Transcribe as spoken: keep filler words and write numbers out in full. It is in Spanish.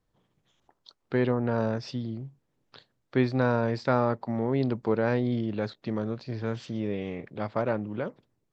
Pero nada, sí, pues nada, estaba como viendo por ahí las últimas noticias así de la farándula.